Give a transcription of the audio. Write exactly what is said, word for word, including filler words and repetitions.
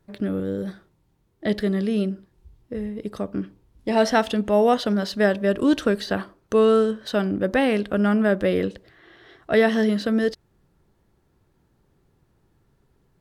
noget adrenalin øh, i kroppen. Jeg har også haft en borger, som har svært ved at udtrykke sig, både sådan verbalt og nonverbalt. Og jeg havde hende så med